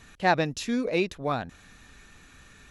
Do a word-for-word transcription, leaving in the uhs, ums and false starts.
Cabin two eight one.